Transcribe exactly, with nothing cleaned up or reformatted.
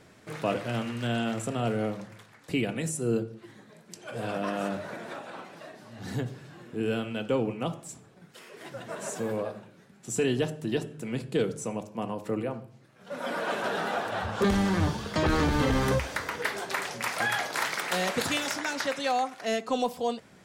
En eh, sån här penis i, eh, i en donut. Så, så ser det jätte, jättemycket ut som att man har problem. Eh, Petrina Solange heter jag, eh, kommer från